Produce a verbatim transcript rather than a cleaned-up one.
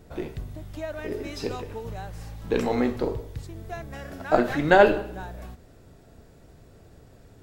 etcétera, del momento. Al final,